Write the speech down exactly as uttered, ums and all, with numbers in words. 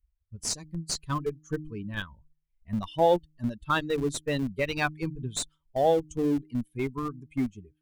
But seconds counted triply now, and the halt and the time they would spend getting up impetus all told in favor of the fugitive.